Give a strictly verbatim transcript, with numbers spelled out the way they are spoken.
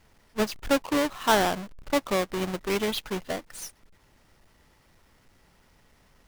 was Procul Haran, Procul being the breeder's prefix.